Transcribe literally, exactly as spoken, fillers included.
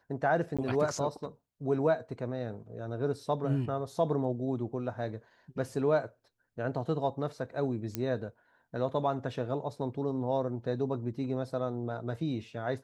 انت عارف ان ومحتاج الوقت صبر. اصلا، والوقت كمان يعني غير الصبر، امم احنا الصبر موجود وكل حاجة، بس الوقت يعني انت هتضغط نفسك قوي بزيادة. اللي هو طبعا انت شغال اصلا طول النهار، انت يا دوبك بتيجي مثلا ما ما فيش يعني عايز